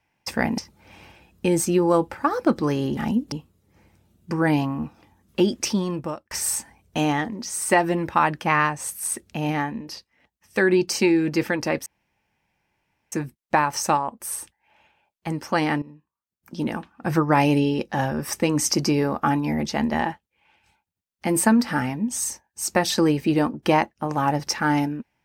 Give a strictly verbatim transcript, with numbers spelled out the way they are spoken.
friend, is you will probably bring eighteen books and seven podcasts and thirty-two different types of bath salts and plan, you know, a variety of things to do on your agenda. And sometimes, especially if you don't get a lot of time